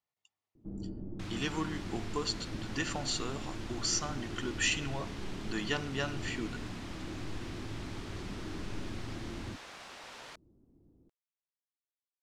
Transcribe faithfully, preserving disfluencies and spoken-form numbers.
Il évolue au poste de défenseur au sein du club chinois de Yanbian Fude.